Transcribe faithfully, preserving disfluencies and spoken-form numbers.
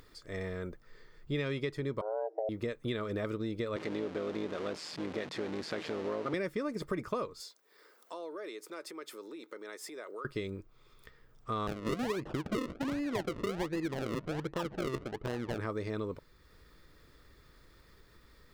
And, you know, you get to a new boss, you get, you know, inevitably you get like a new ability that lets you get to a new section of the world. I mean, I feel like it's pretty close already. It's not too much of a leap. I mean, I see that working. Um, depends on how they handle the